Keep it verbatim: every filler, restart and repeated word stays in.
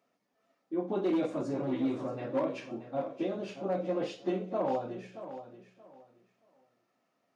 Eu poderia fazer um livro anedótico apenas por aquelas trinta horas.